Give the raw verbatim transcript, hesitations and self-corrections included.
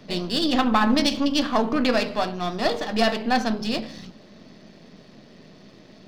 देंगे, ये हम बाद में देखेंगे कि हाउ टू डिवाइड पॉलिनोमियल्स। अभी आप इतना समझिए